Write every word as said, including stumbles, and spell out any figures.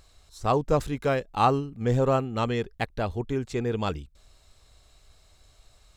south আফ্রিকায় আল মেহরান নামের একটা হোটেল চেনের মালিক